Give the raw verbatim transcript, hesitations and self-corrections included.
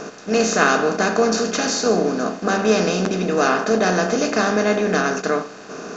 Ne sabota con successo uno, ma viene individuato dalla telecamera di un altro.